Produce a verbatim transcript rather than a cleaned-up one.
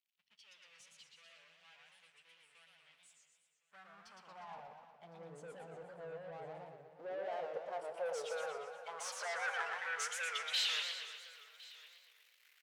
Take a listen to Joy and Water for three to four minutes. From take it out and rinse it under cold water. Roll out the puff pastry and spread it on a hose to your shirt.